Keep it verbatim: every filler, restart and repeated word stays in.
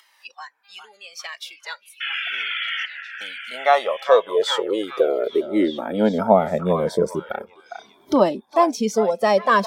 喜欢一路念下去这样子。嗯，你应该有特别属意的领域嘛，因为你后来还念了硕士班。对，但其实我在大学